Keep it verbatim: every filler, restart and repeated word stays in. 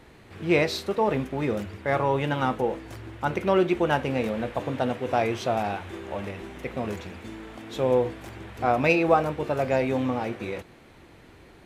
Yes, totoo rin po yun. Pero yun na nga po, ang technology po natin ngayon, nagpapunta na po tayo sa O L E D technology. So, uh, may iwanan po talaga yung mga I P S.